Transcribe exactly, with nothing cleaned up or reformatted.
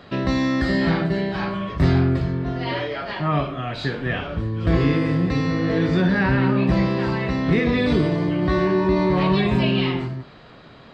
Oh, uh, shit, yeah. Here's a house in New